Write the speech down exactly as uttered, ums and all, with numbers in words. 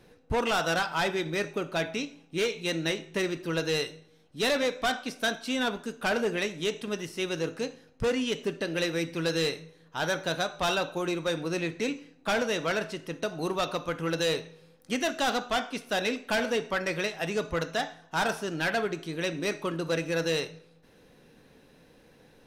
பொருளாதார ஆய்வை மேற்கோள் காட்டி ஏ என் ஐ தெரிவித்துள்ளது. எனவே பாகிஸ்தான் சீனாவுக்கு கழுதுகளை ஏற்றுமதி செய்வதற்கு பெரிய திட்டங்களை வைத்துள்ளது. அதற்காக பல கோடி ரூபாய் முதலீட்டில் கழுதை வளர்ச்சி திட்டம் உருவாக்கப்பட்டுள்ளது. இதற்காக பாகிஸ்தானில் கழுதை பண்ணைகளை அதிகப்படுத்த அரசு நடவடிக்கைகளை மேற்கொண்டு வருகிறது.